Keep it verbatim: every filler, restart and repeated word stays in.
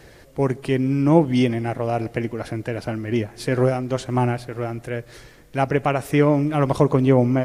porque no vienen a rodar películas enteras a Almería. Se ruedan dos semanas, se ruedan tres. La preparación a lo mejor conlleva un mes.